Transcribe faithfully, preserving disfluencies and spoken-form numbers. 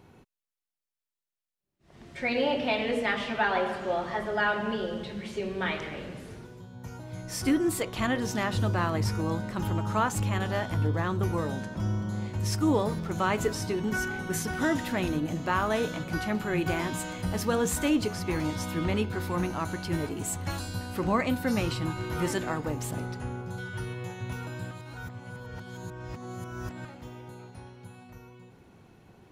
Training at Canada's National Ballet School has allowed me to pursue my dreams. Students at Canada's National Ballet School come from across Canada and around the world. The school provides its students with superb training in ballet and contemporary dance, as well as stage experience through many performing opportunities. For more information, visit our website.